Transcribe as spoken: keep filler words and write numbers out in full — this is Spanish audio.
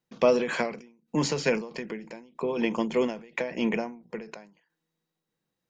El padre Harding, un sacerdote británico, le encontró una beca en Gran Bretaña.